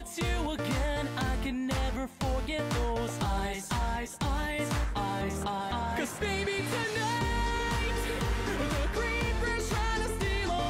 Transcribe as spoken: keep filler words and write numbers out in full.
It's you again, I can never forget those eyes, eyes, eyes, eyes, eyes. Cause baby tonight, the creepers trying to steal all